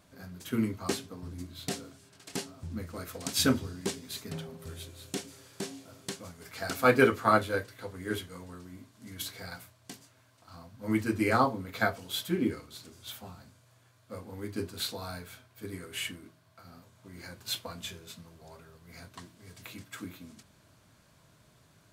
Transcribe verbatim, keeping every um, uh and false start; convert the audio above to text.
and the tuning possibilities uh, uh, make life a lot simpler using a skin tone versus uh, going with C A F. I did a project a couple of years ago where we used C A F. Uh, when we did the album at Capitol Studios, it was fine. But when we did this live video shoot, uh, we had the sponges and the water, and we had to, we had to keep tweaking